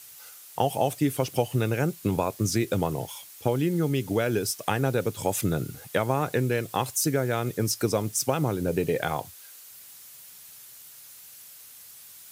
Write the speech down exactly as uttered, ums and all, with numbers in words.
Auch auf die versprochenen Renten warten sie immer noch. Paulinho Miguel ist einer der Betroffenen. Er war in den achtziger Jahren insgesamt zweimal in der D D R.